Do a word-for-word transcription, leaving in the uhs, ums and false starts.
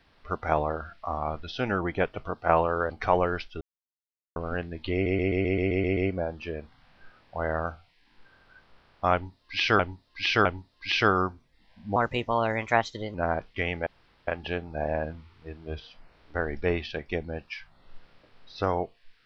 propeller. Uh, the sooner we get the propeller and colors to or in the game engine, where I'm sure, I'm sure, I'm sure more people are interested in that game engine than in this very basic image. So